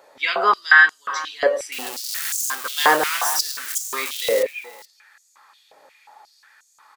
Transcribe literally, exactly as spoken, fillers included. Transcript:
younger man what he had seen, and the man asked him to wait there.